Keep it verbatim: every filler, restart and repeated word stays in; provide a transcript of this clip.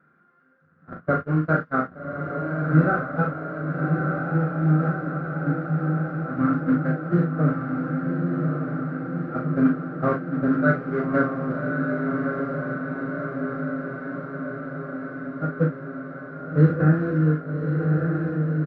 आपका कौन सा था? मेरा था जनता के लिए आपको